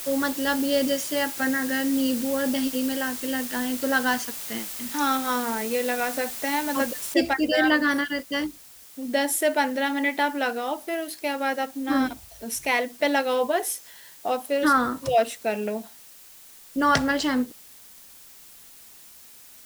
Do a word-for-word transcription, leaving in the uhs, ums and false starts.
तो मतलब ये जैसे अपन अगर नींबू और दही में लाके लगाएं तो लगा सकते हैं। हाँ हाँ हाँ, ये लगा सकते हैं, और मतलब दस से कितनी देर पंद्रह लगाना रहता है? दस से पंद्रह मिनट आप लगाओ, फिर उसके बाद अपना हाँ। स्कैल्प पे लगाओ बस, और फिर हाँ, उसको वॉश कर लो। Normal shampoo.